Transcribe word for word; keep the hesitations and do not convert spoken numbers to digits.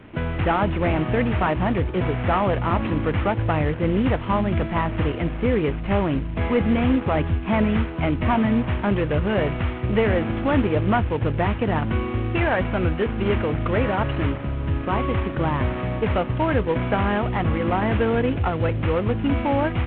Dodge Ram thirty-five hundred is a solid option for truck buyers in need of hauling capacity and serious towing. With names like Hemi and Cummins under the hood, there is plenty of muscle to back it up. Here are some of this vehicle's great options. Private to glass. If affordable style and reliability are what you're looking for,